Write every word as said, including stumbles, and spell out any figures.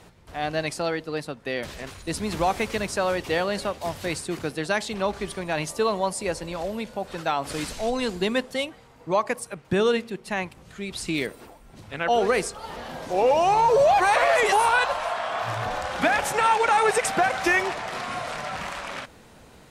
and then accelerate the lane swap there. And this means Rocket can accelerate their lane swap on phase two, because there's actually no creeps going down. He's still on one C S, and he only poked them down. So he's only limiting Rocket's ability to tank creeps here. And I oh, Raze. Oh, Raze! What? That's not what I was expecting!